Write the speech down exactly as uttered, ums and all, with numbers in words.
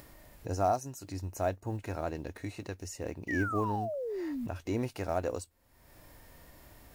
Wir saßen zu diesem Zeitpunkt gerade in der Küche der bisherigen Ehewohnung, nachdem ich gerade aus